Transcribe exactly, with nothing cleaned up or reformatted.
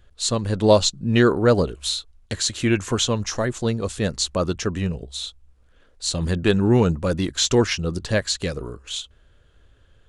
Some had lost near relatives, executed for some trifling offense by the tribunals. Some had been ruined by the extortion of the tax gatherers.